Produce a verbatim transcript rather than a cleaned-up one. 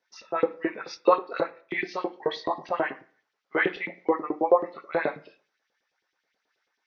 has been stuck at Gizo for some time, waiting for the war to end.